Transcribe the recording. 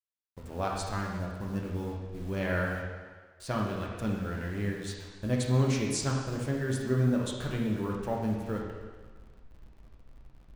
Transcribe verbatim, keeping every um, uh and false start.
But the last time that formidable beware sounded like thunder in her ears. The next moment she had snapped on her fingers the ribbon that was cutting into her throbbing throat.